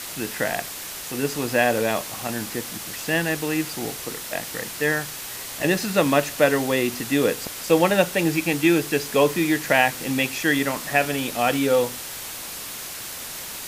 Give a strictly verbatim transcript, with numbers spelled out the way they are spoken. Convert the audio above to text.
the track. So this was at about one hundred fifty percent, I believe, so we'll put it back right there. And this is a much better way to do it. So one of the things you can do is just go through your track and make sure you don't have any audio